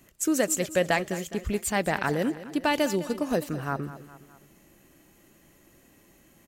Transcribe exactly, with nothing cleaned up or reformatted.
Zusätzlich bedankte sich die Polizei bei allen, die bei der Suche geholfen haben.